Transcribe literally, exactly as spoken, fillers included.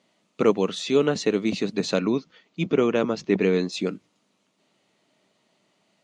Proporciona servicios de salud y programas de prevención.